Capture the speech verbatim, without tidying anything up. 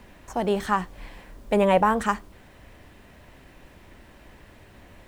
สวัสดีค่ะเป็นยังไงบ้างคะ